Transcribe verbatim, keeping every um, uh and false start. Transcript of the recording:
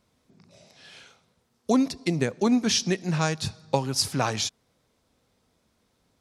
Und in der Unbeschnittenheit eures Fleisches.